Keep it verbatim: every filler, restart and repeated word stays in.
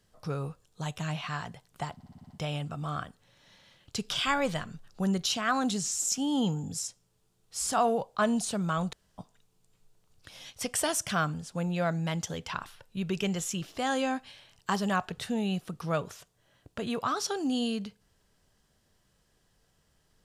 crew like I had that day in Vermont, to carry them when the challenges seems so unsurmountable. Success comes when you're mentally tough. You begin to see failure as an opportunity for growth, but you also need